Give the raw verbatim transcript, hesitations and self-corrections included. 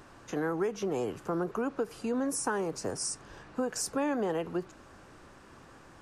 originated from a group of human scientists who experimented with